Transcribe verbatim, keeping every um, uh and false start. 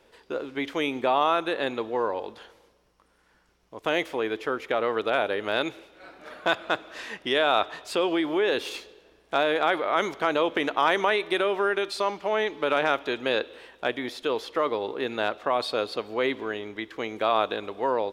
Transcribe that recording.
between God and the world. Well, thankfully, the church got over that, amen? Yeah, so we wish. I, I, I'm kind of hoping I might get over it at some point, but I have to admit, I do still struggle in that process of wavering between God and the world.